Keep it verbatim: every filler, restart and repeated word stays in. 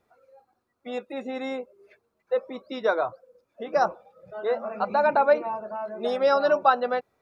पीरती सीरी ते पीती जगह ठीक है। ये अद्धा घंटा बई नीवें आउंदे नूं पांच मिनट